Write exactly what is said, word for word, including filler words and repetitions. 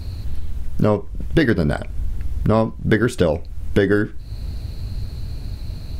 No, bigger than that. No, bigger still. Bigger.